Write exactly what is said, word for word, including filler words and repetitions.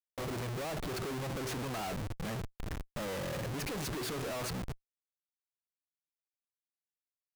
por exemplo, ah, que as coisas vão aparecer do nada, né? É, por isso que as pessoas, elas